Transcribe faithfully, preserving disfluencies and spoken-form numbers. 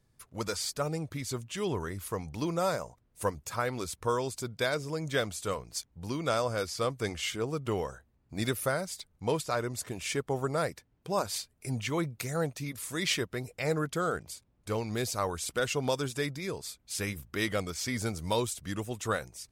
with a stunning piece of jewelry from Blue Nile. From timeless pearls to dazzling gemstones, Blue Nile has something she'll adore. Need it fast? Most items can ship overnight. Plus, enjoy guaranteed free shipping and returns. Don't miss our special Mother's Day deals. Save big on the season's most beautiful trends.